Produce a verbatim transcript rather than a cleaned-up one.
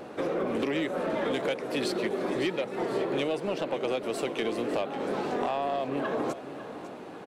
В других легкоатлетических видах невозможно показать высокий результат. А